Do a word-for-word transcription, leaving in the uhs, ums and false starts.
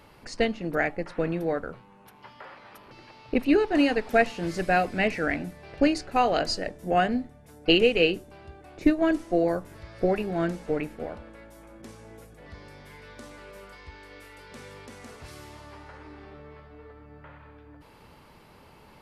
extension brackets when you order. If you have any other questions about measuring, please call us at one eight eight eight, two one four, four one four four.